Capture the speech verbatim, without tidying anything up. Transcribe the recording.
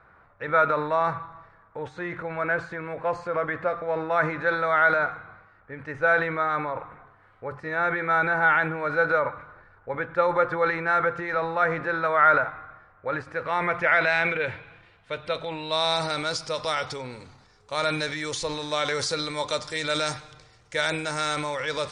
عباد الله، أوصيكم ونفسي المقصر بتقوى الله جل وعلا بامتثال ما أمر واجتناب ما نهى عنه وزجر، وبالتوبة والإنابة إلى الله جل وعلا والاستقامة على أمره، فاتقوا الله ما استطعتم. قال النبي صلى الله عليه وسلم وقد قيل له: كأنها موعظة